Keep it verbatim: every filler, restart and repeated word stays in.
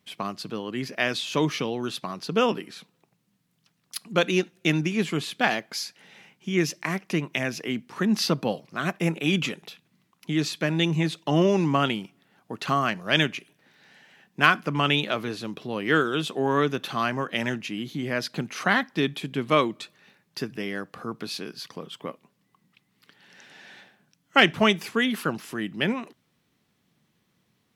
responsibilities as social responsibilities. But in, in these respects, he is acting as a principal, not an agent. He is spending his own money or time or energy, not the money of his employers or the time or energy he has contracted to devote to their purposes, close quote. All right, point three from Friedman.